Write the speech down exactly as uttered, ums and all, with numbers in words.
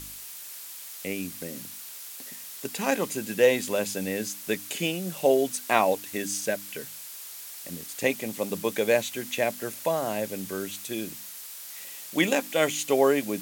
Amen. The title to today's lesson is The King Holds Out His Scepter, and it's taken from the book of Esther, chapter five and verse two. We left our story with